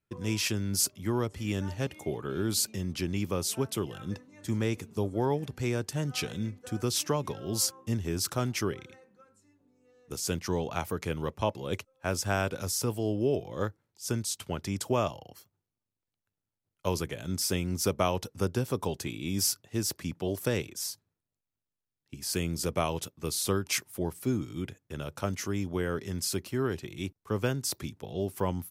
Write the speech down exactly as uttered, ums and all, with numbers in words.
Nations European headquarters in Geneva, Switzerland, to make the world pay attention to the struggles in his country. The Central African Republic has had a civil war since twenty twelve. Ozagan sings about the difficulties his people face. He sings about the search for food in a country where insecurity prevents people from